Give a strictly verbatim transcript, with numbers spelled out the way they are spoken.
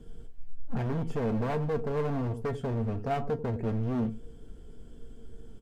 Alice e Bob trovano lo stesso risultato perché G